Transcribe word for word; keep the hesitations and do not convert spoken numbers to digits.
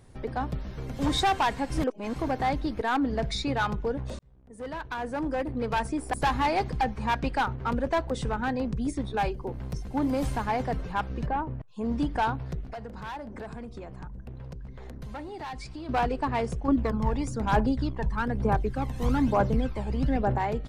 उषा पाठक से लोकमेन को बताया कि ग्राम लक्ष्मी रामपुर जिला आजमगढ़ निवासी सहायक अध्यापिका अमृता कुशवाहा ने बीस जुलाई को स्कूल में सहायक अध्यापिका हिंदी का पदभार ग्रहण किया था। वहीं राजकीय बालिका हाई स्कूल डमोरी सुहागी की प्रधान अध्यापिका पूनम बौद्ध ने तहरीर में बताया